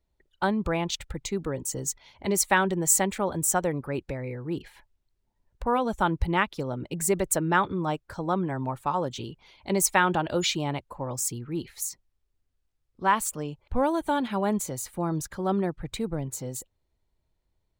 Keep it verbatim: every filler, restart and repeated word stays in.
unbranched protuberances and is found in the central and southern Great Barrier Reef. Porolithon pinaculum exhibits a mountain-like columnar morphology and is found on oceanic coral sea reefs. Lastly, Porolithon hauensis forms columnar protuberances